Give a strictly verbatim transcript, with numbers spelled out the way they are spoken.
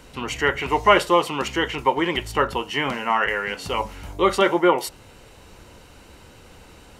some restrictions. We'll probably still have some restrictions, but we didn't get to start till June in our area, so it looks like we'll be able to